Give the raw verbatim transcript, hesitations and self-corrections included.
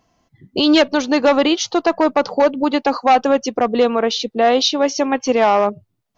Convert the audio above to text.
И нет нужды говорить, что такой подход будет охватывать и проблему расщепляющегося материала.